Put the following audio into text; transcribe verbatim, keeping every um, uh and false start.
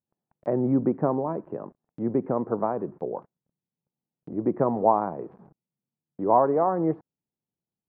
and you become like him. You become provided for. You become wise. You already are in your